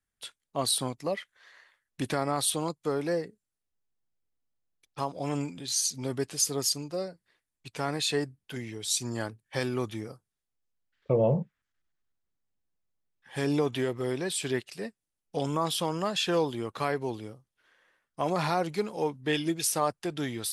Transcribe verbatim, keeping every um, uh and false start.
astronotlar. Bir tane astronot böyle tam onun nöbeti sırasında bir tane şey duyuyor, sinyal. Hello diyor. Tamam. Hello diyor böyle sürekli. Ondan sonra şey oluyor, kayboluyor. Ama her gün o belli bir saatte duyuyor